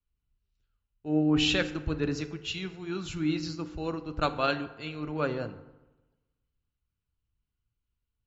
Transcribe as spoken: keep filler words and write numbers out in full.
o chefe do Poder Executivo e os juízes do Foro do Trabalho em Uruguaiana.